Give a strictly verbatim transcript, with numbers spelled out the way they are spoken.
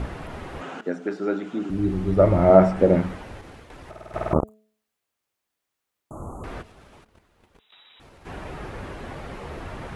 que as pessoas adquiriram de usar máscara.